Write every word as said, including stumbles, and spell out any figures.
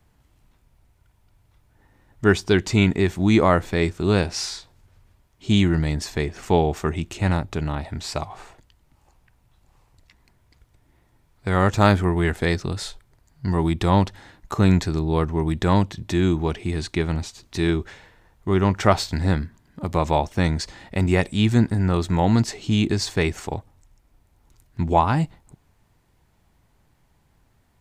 Verse thirteen, if we are faithless, he remains faithful, for he cannot deny himself. There are times where we are faithless, where we don't cling to the Lord, where we don't do what he has given us to do, where we don't trust in him above all things. And yet, even in those moments, he is faithful. Why?